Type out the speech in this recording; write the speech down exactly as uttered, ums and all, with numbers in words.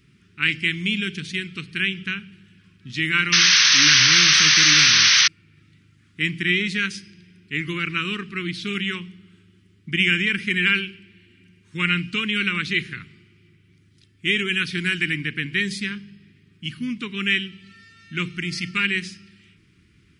al que en mil ochocientos treinta llegaron las nuevas autoridades, entre ellas el gobernador provisorio brigadier general Juan Antonio Lavalleja, héroe nacional de la independencia, y junto con él los principales